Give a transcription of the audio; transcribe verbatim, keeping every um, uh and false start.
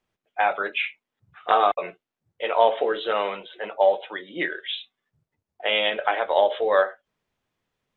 average um, in all four zones in all three years. And I have all four